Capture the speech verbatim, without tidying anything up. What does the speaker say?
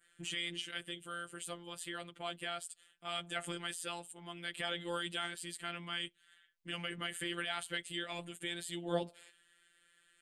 change, I think, for for some of us here on the podcast. Uh, definitely myself among that category. Dynasty is kind of my, you know, my, my favorite aspect here of the fantasy world.